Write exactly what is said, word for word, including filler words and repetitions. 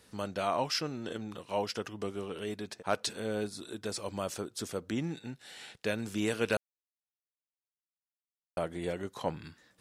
man da auch schon im Rausch darüber geredet hat, äh, das auch mal für, zu verbinden, dann wäre das ja gekommen.